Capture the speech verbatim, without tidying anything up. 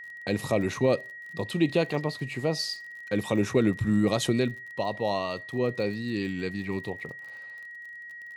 elle fera le choix, dans tous les cas, qu'importe ce que tu fasses, elle fera le choix le plus rationnel par rapport à toi, ta vie et la vie du retour, tu vois.